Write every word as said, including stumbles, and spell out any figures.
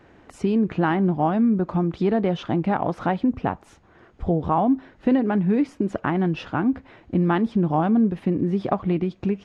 zehn kleinen Räumen bekommt jeder der Schränke ausreichend Platz. Pro Raum findet man höchstens einen Schrank, in manchen Räumen befinden sich auch lediglich